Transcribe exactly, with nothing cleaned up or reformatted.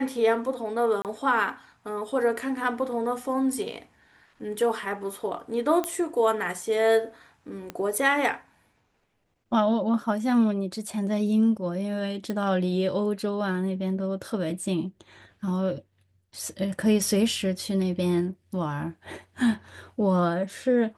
体验不同的文化，嗯，或者看看不同的风景，嗯，就还不错。你都去过哪些嗯国家呀？哇，我我好羡慕你之前在英国，因为知道离欧洲啊那边都特别近，然后随呃可以随时去那边玩儿。我是